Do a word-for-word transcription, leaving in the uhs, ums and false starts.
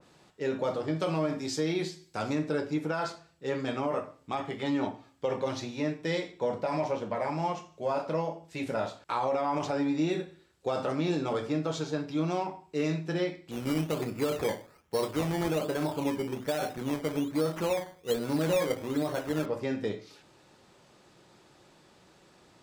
El cuatrocientos noventa y seis, también tres cifras, es menor, más pequeño. Por consiguiente, cortamos o separamos cuatro cifras. Ahora vamos a dividir cuatro mil novecientos sesenta y uno entre quinientos veintiocho. ¿Por qué número tenemos que multiplicar quinientos veintiocho? El número lo escribimos aquí en el cociente.